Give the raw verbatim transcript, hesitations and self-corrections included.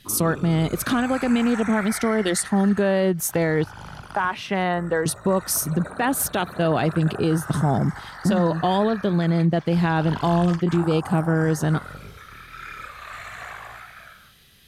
assortment. It's kind of like a mini department store. There's home goods, there's fashion, there's books. The best stuff, though, I think, is the home. So mm-hmm. all of the linen that they have and all of the duvet covers and